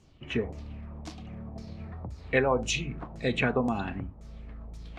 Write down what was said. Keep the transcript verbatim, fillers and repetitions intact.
Dicevo, e l'oggi è già domani.